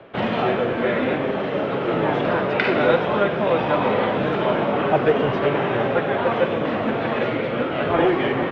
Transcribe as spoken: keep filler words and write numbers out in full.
That's what I call a demo. A bit